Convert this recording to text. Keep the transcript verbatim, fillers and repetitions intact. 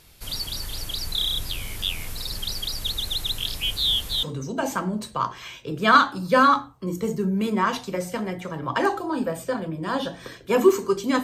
de vous, bah, ça monte pas. Eh bien, il y a une espèce de ménage qui va se faire naturellement. Alors, comment il va se faire le ménage? Eh bien, vous, il faut continuer à